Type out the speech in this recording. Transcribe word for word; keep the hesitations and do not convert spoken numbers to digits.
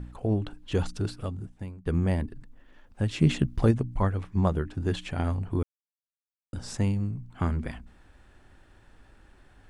cold justice of the thing demanded that she should play the part of mother to this child who had the same convent.